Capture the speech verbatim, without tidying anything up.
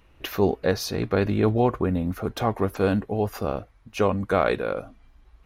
Full essay by the award-winning photographer and author John Guider.